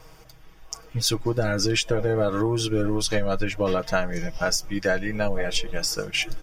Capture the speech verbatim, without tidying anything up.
این سکوت ارزش داره و روز به روز قیمتش بالاتر میره، پس بی دلیل نباید شکسته بشه.